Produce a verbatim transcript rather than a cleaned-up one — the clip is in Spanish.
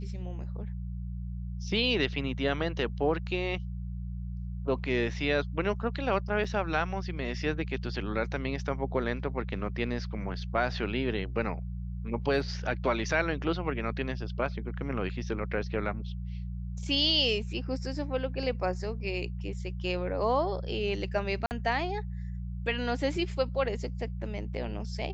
muchísimo mejor. Sí, definitivamente, porque lo que decías, bueno, creo que la otra vez hablamos y me decías de que tu celular también está un poco lento porque no tienes como espacio libre. Bueno, no puedes actualizarlo incluso porque no tienes espacio. Creo que me lo dijiste la otra vez que hablamos. Sí, sí, justo eso fue lo que le pasó, que, que se quebró y le cambié pantalla, pero no sé si fue por eso exactamente o no sé.